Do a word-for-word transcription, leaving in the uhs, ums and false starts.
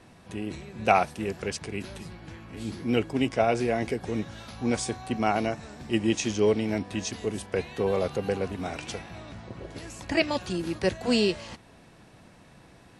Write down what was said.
dati e prescritti, in alcuni casi anche con una settimana e dieci giorni in anticipo rispetto alla tabella di marcia. Tre motivi per cui